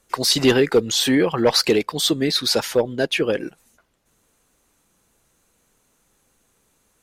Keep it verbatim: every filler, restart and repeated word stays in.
Considérée comme sûre lorsqu'elle est consommée sous sa forme naturelle.